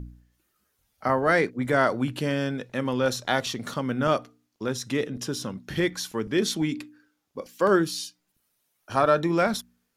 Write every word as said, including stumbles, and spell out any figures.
All right, we got weekend M L S action coming up. Let's get into some picks for this week. But first, how did I do last week?